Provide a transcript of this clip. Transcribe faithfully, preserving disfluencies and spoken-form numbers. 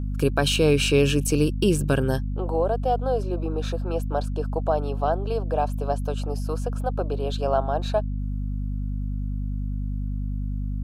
скрепощающая жителей Истборна. Город и одно из любимейших мест морских купаний в Англии в графстве Восточный Суссекс на побережье Ла-Манша